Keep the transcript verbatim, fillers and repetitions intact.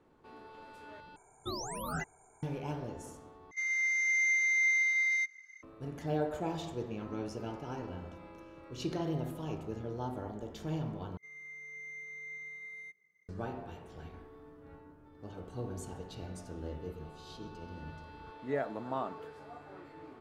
Mary Alice. When Claire crashed with me on Roosevelt Island, when she got in a fight with her lover on the tram one night. Right by Claire. Will her poems have a chance to live even if she didn't? Yeah, Lamont.